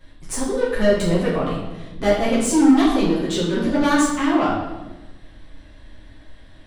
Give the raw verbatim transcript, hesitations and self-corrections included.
It suddenly occurred to everybody that they had seen nothing of the children for the last hour.